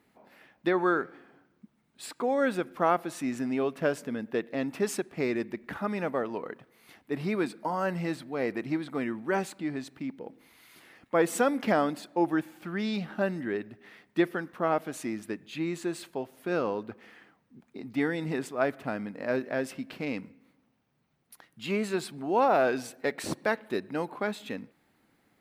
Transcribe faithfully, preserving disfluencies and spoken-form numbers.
There were scores of prophecies in the Old Testament that anticipated the coming of our Lord, that he was on his way, that he was going to rescue his people. By some counts, over three hundred different prophecies that Jesus fulfilled during his lifetime and as, as he came. Jesus was expected, no question.